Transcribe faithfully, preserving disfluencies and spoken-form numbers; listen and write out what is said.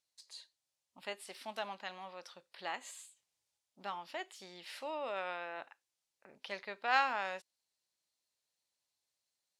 en fait c'est fondamentalement votre place, ben en fait il faut euh, quelque part euh,